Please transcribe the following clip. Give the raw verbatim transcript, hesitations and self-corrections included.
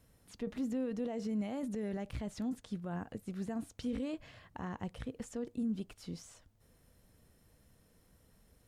Un petit peu plus de, de la genèse, de la création, ce qui, va, ce qui vous a inspiré à, à créer Sol Invictus.